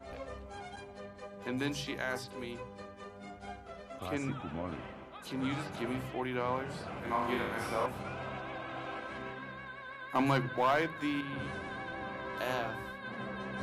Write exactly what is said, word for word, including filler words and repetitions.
And then she asked me, can, can you just give me forty dollars and I'll get it myself? I'm like, why the F